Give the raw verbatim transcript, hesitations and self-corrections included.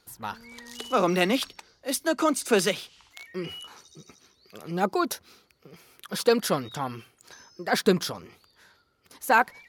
macht. Warum denn nicht? Ist eine Kunst für sich. Na gut. Stimmt schon, Tom. Das stimmt schon. Sag,